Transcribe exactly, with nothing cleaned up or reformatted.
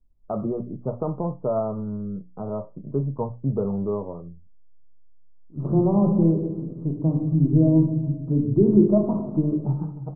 Ah, ben, y a- certains pensent à. hum, Alors, toi, tu penses qui, Ballon d'Or? euh Vraiment, c'est c'est un sujet un petit peu délicat parce que